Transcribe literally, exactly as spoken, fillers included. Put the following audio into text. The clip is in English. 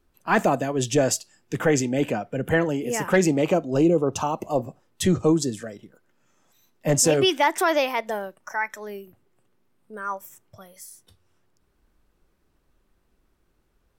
I thought that was just the crazy makeup, but apparently it's yeah. the crazy makeup laid over top of two hoses right here. And so maybe that's why they had the crackly mouth place.